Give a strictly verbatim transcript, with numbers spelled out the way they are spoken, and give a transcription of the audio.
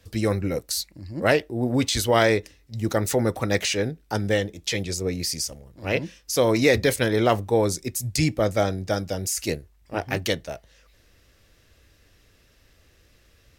beyond looks, mm-hmm. right? Which is why you can form a connection and then it changes the way you see someone, mm-hmm. right? So yeah, definitely love goes, it's deeper than than than skin. Right? Mm-hmm. I get that.